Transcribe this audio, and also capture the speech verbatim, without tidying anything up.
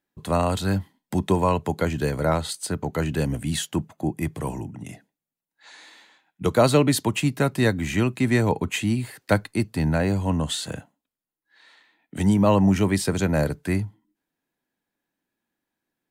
tváře, putoval po každé vrásce, po každém výstupku i prohlubni. Dokázal by spočítat jak žilky v jeho očích, tak i ty na jeho nose. Vnímal mužovi sevřené rty,